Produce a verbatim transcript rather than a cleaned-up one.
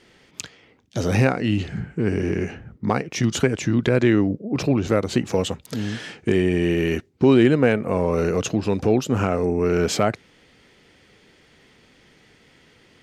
Altså her i øh, maj tyve treogtyve, der er det jo utrolig svært at se for sig. Mm. Øh, både Ellemann og, og Troels Lund Poulsen har jo øh, sagt,